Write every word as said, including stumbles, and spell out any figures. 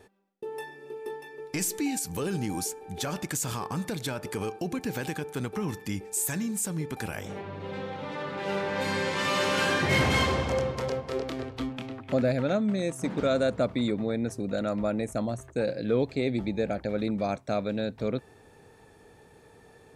S B S World News ජාතික සහ අන්තර්ජාතිකව ඔබට වැදගත් වන ප්‍රවෘත්ති සැනින් සමීප කරයි. හොඳයි එහෙනම් මේ සිකුරාදාත් අපි යොමු වෙන්න සූදානම් වන්නේ සමස්ත ලෝකයේ විවිධ රටවලින් වාර්තා වන තොරතුරු